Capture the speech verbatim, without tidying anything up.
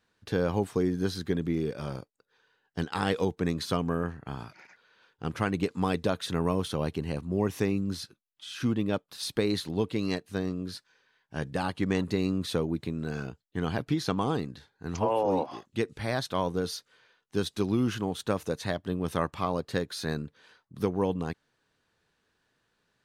to hopefully this is going to be a, an eye-opening summer. Uh, I'm trying to get my ducks in a row so I can have more things shooting up to space, looking at things, uh, documenting, so we can, uh, you know, have peace of mind and hopefully oh. get past all this, this delusional stuff that's happening with our politics and the world not